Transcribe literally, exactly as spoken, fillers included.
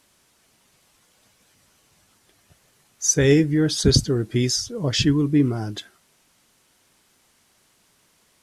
Save your sister a piece or she will be mad.